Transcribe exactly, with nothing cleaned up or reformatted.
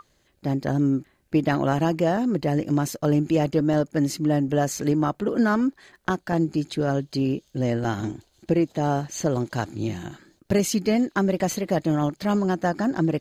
Dan dalam bidang olahraga, medali emas Olimpiade Melbourne seribu sembilan ratus lima puluh enam akan dijual di lelang. Berita selengkapnya. Presiden Amerika Serikat Donald Trump mengatakan Amerika